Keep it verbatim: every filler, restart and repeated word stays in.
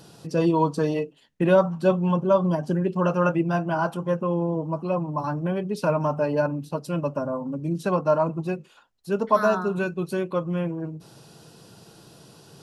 चाहिए वो चाहिए। फिर अब जब मतलब मैच्योरिटी थोड़ा थोड़ा दिमाग में आ चुके हैं तो मतलब मांगने में भी शर्म आता है यार, सच में बता रहा हूँ, मैं दिल से बता रहा हूँ तुझे, तुझे तो पता है, हाँ। तुझे तुझे कब मैं